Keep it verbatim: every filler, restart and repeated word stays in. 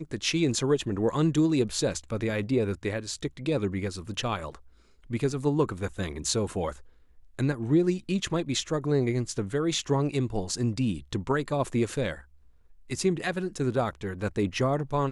that she and Sir Richmond were unduly obsessed by the idea that they had to stick together because of the child, because of the look of the thing, and so forth, and that really each might be struggling against a very strong impulse indeed to break off the affair. It seemed evident to the doctor that they jarred upon